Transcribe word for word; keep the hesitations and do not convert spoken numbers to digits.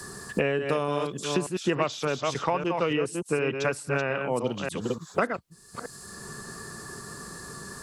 to wszystkie wasze przychody to jest czesne od rodziców, tak?